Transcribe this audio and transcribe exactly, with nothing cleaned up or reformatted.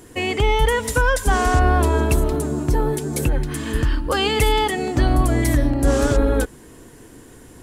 We did it for love. We didn't do it enough.